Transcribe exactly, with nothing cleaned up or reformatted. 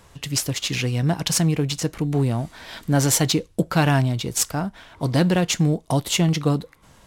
rzeczywistości żyjemy, a czasami rodzice próbują na zasadzie ukarania dziecka odebrać mu, odciąć go